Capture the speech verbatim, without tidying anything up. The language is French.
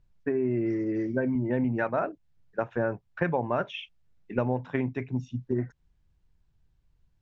c'est Lamine Lamine Yamal. Il a fait un très bon match. Il a montré une technicité